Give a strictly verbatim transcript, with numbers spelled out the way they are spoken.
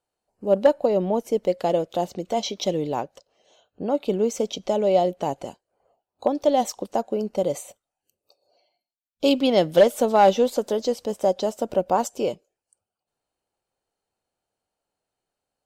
Vorbea cu o emoție pe care o transmitea și celuilalt. În ochii lui se citea loialitatea. Contele asculta cu interes. Ei bine, vreți să vă ajut să treceți peste această prăpastie?